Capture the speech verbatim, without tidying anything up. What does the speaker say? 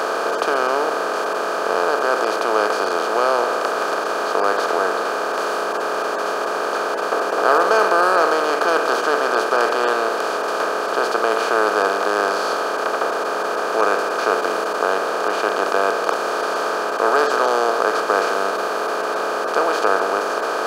two, and I've got these two x's as well, so x squared. Now remember, I mean, you could distribute this back in just to make sure that it is what it should be, right? We should get that original expression that we started with.